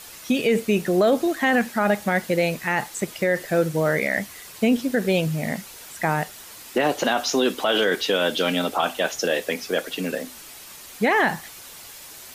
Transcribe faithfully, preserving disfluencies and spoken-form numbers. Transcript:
He is the Global Head of Product Marketing at Secure Code Warrior. Thank you for being here, Scott. Yeah, it's an absolute pleasure to uh, join you on the podcast today. Thanks for the opportunity. Yeah.